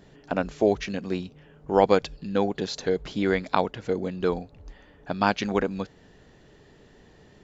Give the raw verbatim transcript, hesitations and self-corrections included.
and unfortunately, Robert noticed her peering out of her window. Imagine what it must